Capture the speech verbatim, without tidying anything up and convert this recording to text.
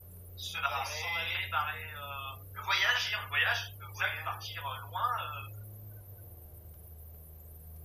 se barrer, s'en aller, barrer, euh, le voyage, le voyage, le voyage, partir loin. Euh,